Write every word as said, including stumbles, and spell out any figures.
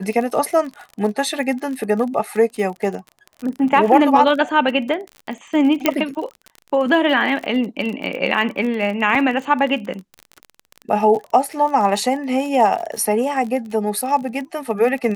دي كانت أصلًا منتشرة جدًا في جنوب أفريقيا وكده. بس أنتِ عارفة إن وبرضه بعض الموضوع ده صعب جدًا، أساسًا إن أنتِ صعب تركبي جدًا. فوق فوق ضهر العنام ال ال العن النعامة ده صعبة جدًا. ما هو أصلًا علشان هي سريعة جدًا وصعب جدًا، فبيقول لِك إن